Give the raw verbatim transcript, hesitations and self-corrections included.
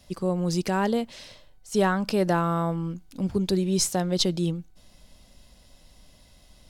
musicale, sia anche da um, un punto di vista invece di